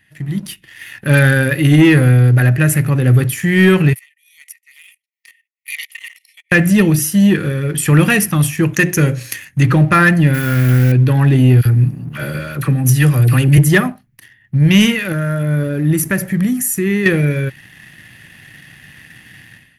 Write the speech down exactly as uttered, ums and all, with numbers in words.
public euh, et euh, bah, la place accordée à la voiture, les à dire aussi euh, sur le reste, hein, sur peut-être euh, des campagnes euh, dans les euh, euh, comment dire dans les médias, mais euh, l'espace public c'est euh,